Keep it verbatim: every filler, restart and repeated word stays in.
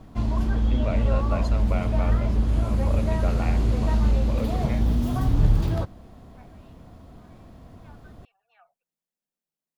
Như vậy là tại sao bà bà lại mở ở Đà Lạt mà không mở ở chỗ khác?